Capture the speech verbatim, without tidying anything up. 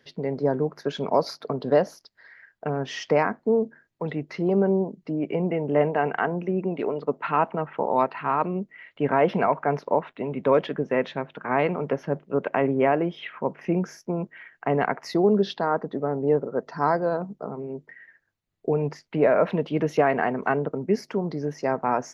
den Dialog zwischen Ost und West äh, stärken und die Themen, die in den Ländern anliegen, die unsere Partner vor Ort haben, die reichen auch ganz oft in die deutsche Gesellschaft rein. Und deshalb wird alljährlich vor Pfingsten eine Aktion gestartet über mehrere Tage. Ähm, und die eröffnet jedes Jahr in einem anderen Bistum. Dieses Jahr war es